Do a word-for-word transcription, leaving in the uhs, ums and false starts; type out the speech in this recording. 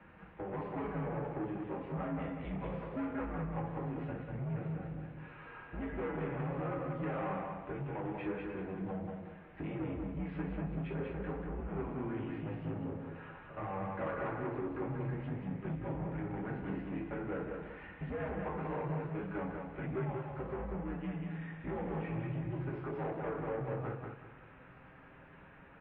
Поскольку оно находится в знании, и поскольку оно находится в местности. Некоторое время назад я принимал участие в одном тренинге, и с этим участником было выяснить, как работают коммуникативные приемы при воздействии и так далее. Я ему показал несколько приемов, которых он владеет, и он очень удивился и сказал, когда он это